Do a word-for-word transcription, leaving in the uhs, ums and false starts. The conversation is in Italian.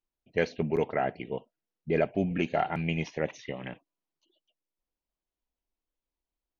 testo burocratico, della pubblica amministrazione.